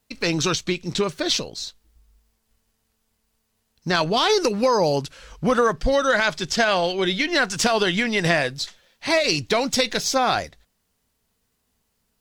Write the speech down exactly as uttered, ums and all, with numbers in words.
things or speaking to officials. Now, why in the world would a reporter have to tell, would a union have to tell their union heads, hey, don't take a side?